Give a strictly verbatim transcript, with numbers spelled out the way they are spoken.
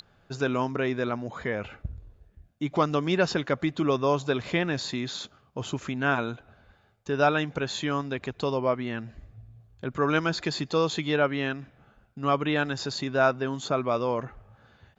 del hombre y de la mujer. Y cuando miras el capítulo dos del Génesis, o su final, te da la impresión de que todo va bien. El problema es que si todo siguiera bien, no habría necesidad de un Salvador.